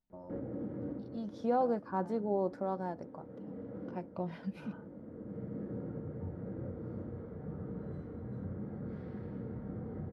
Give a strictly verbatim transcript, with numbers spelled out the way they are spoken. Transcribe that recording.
이 기억을 가지고 돌아가야 될 것 같아요. 갈 거면.